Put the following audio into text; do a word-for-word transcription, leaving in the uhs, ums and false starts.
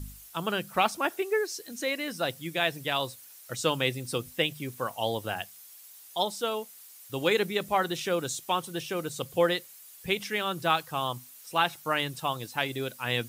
I'm going to cross my fingers and say it is. Like, you guys and gals are so amazing, so thank you for all of that. Also, the way to be a part of the show, to sponsor the show, to support it, patreon dot com slash Brian Tong is how you do it. I have